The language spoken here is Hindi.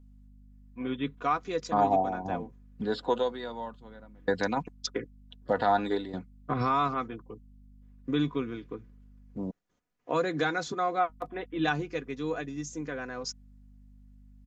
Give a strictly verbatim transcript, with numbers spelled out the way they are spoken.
म्यूजिक काफी अच्छा हाँ हाँ म्यूजिक हाँ बनाता है हाँ। वो। जिसको तो अभी अवार्ड्स वगैरह मिले थे ना पठान के लिए। हाँ हाँ बिल्कुल, बिल्कुल बिल्कुल। हम्म। और एक गाना सुना होगा आपने, इलाही करके, जो अरिजीत सिंह का गाना है उस।